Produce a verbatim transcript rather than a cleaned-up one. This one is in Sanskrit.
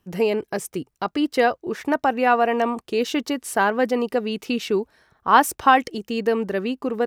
वर्धयन् अस्ति, अपि च उष्णपर्यावरणं केषुचित् सार्वजनिकवीथिषु आस्फाल्ट् इतीदं द्रवीकुर्वत्